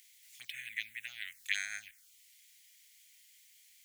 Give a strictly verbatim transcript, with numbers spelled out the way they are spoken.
เขาแทนกันไม่ได้หรอกจ้า